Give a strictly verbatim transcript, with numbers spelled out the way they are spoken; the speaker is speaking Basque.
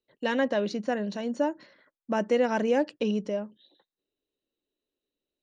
Lana eta bizitzaren zaintza bateragarriak egitea.